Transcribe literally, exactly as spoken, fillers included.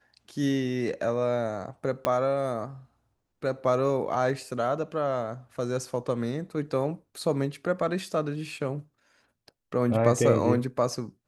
que ela prepara prepara a estrada para fazer asfaltamento, ou então somente prepara a estrada de chão para onde Ah, passa entendi. onde passa